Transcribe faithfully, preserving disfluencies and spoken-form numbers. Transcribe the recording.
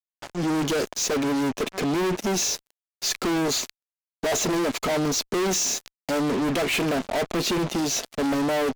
You will get segregated communities, schools, lessening of common space, and reduction of opportunities for minorities.